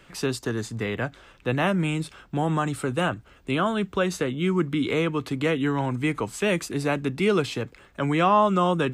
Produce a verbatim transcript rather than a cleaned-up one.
access to this data, then that means more money for them. The only place that you would be able to get your own vehicle fixed is at the dealership, and we all know that